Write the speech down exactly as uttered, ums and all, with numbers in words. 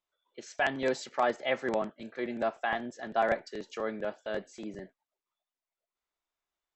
Hispano surprised everyone, including their fans and directors, during their third season.